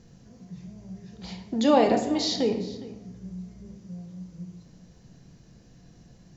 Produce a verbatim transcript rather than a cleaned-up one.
джой рассмеши